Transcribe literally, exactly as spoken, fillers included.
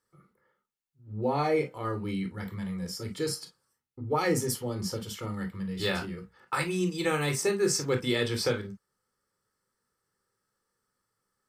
Why are we recommending this? Like, just why is this one such a strong recommendation yeah. to you? I mean, you know, and I said this with The Edge of Seven.